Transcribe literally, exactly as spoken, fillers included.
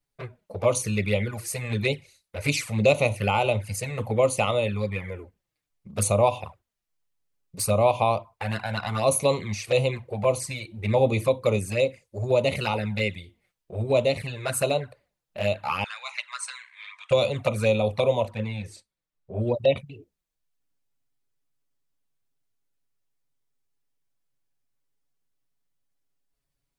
كوبارسي اللي بيعمله في سنه ده، مفيش في مدافع في العالم في سن كوبارسي عمل اللي هو بيعمله. بصراحة. بصراحة أنا أنا أنا أصلا مش فاهم كوبارسي دماغه بيفكر إزاي وهو داخل على مبابي، وهو داخل مثلا آه، على واحد مثلا من بتوع إنتر زي لوتارو مارتينيز، وهو داخل.